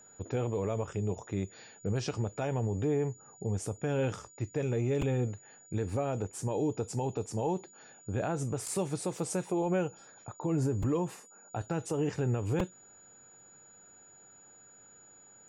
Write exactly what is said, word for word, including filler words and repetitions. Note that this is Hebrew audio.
יותר בעולם החינוך, כי במשך מאתיים עמודים הוא מספר איך תיתן לילד לבד, עצמאות, עצמאות, עצמאות, ואז בסוף בסוף הספר הוא אומר, הכל זה בלוף, אתה צריך לנווט.